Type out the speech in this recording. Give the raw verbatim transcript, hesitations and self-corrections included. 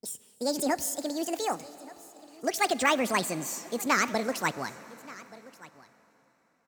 The agency hopes it can be used in the field. Looks like a driver's license. It's not, but it looks like one.